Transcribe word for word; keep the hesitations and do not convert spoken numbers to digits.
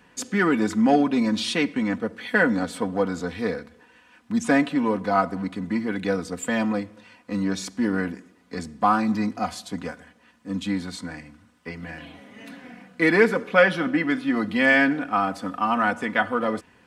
Spirit is molding and shaping and preparing us for what is ahead. We thank you, Lord God, that we can be here together as a family, and your Spirit is binding us together. In Jesus' name, amen. Amen. It is a pleasure to be with you again. Uh, it's an honor. I think I heard I was